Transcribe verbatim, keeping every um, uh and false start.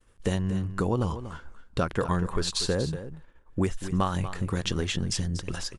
Then go along, Doctor Arnquist said, with my congratulations and blessing.